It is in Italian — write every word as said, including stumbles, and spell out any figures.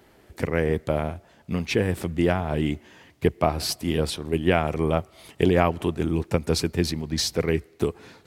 crepa, non c'è F B I che pasti a sorvegliarla e le auto dell'ottantasettesimo distretto